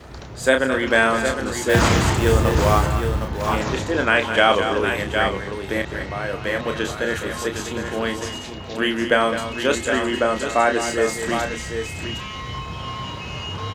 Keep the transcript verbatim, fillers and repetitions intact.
Seven rebounds, seven assists, stealing a block, and just did a nice job of really entering Bam. Bam would just finish with sixteen points, three rebounds, just three rebounds, five assists, three